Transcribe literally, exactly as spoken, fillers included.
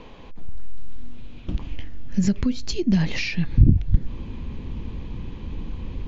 запусти дальше